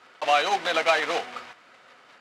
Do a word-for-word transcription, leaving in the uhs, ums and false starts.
आयोग ने लगाई रोक।